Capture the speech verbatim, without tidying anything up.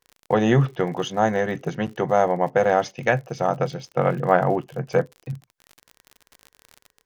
Oli juhtum, kus naine üritas mitu päeva oma perearsti kätte saada, sest tal oli vaja uut retsepti.